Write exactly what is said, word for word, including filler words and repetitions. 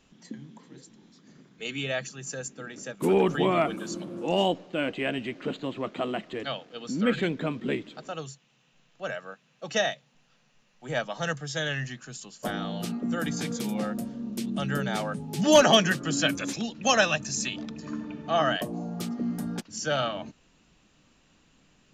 Two crystals. Maybe it actually says thirty-seven. Good work. All thirty energy crystals were collected. No, it was thirty. Mission complete. I thought it was... Whatever. Okay. We have one hundred percent energy crystals found. thirty-six ore. Under an hour. one hundred percent! That's what I like to see. Alright. So...